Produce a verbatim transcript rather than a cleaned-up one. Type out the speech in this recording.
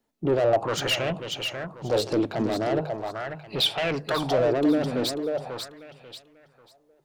Durant la processó, des del campanar, es fa el toc de les veles festives.